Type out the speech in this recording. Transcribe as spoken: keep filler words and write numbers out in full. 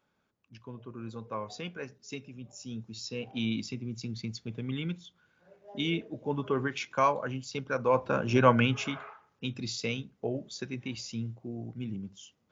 de condutor horizontal sempre é cento e vinte e cinco e cento e vinte e cinco e cento e cinquenta milímetros, e o condutor vertical a gente sempre adota geralmente entre cem ou setenta e cinco milímetros.